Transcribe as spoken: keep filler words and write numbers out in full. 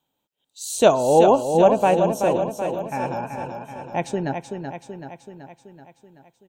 So, so what if I don't sew it? Actually, no. Actually, no. Actually, no. Actually, no. Actually, no. Actually, no. Actually, no. Actually,